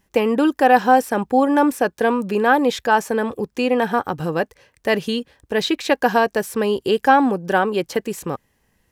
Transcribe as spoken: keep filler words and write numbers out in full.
तेण्डुल्करः सम्पूर्णं सत्रं विना निष्कासनम् उत्तीर्णः अभवत् तर्हि प्रशिक्षकः तस्मै एकां मुद्रां यच्छति स्म।